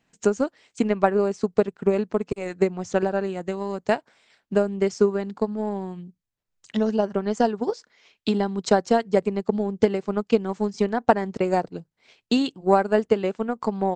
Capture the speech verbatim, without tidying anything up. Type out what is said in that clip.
chistoso. Sin embargo, es súper cruel porque demuestra la realidad de Bogotá, donde suben como los ladrones al bus y la muchacha ya tiene como un teléfono que no funciona para entregarlo y guarda el teléfono como